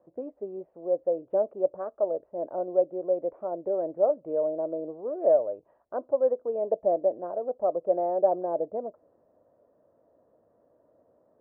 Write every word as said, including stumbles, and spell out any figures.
species with a junkie apocalypse and unregulated Honduran drug dealing. I mean, really? I'm politically independent, not a Republican, and I'm not a Democrat.